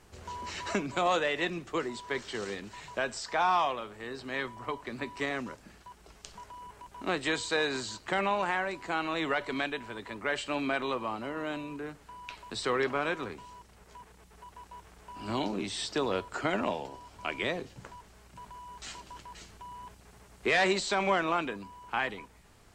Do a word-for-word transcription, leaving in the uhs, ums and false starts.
No, they didn't put his picture in. That scowl of his may have broken the camera. Well, it just says, Colonel Harry Connolly recommended for the Congressional Medal of Honor, and uh, a story about Italy. No, he's still a colonel, I guess. Yeah, he's somewhere in London, hiding.